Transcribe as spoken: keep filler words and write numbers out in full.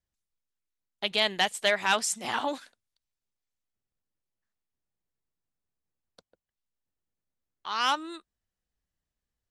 Again, that's their house now. Um,